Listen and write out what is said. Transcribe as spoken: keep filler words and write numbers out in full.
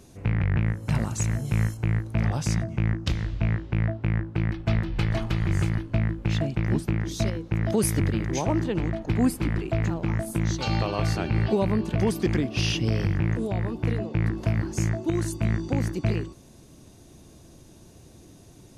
Talasanie. Talasanie. Pusti priču. U ovom trenutku. Pusti priču. Talasanje. U ovom trenutku. Pusti priču. U ovom trenutku. Pusti. Pusti priču.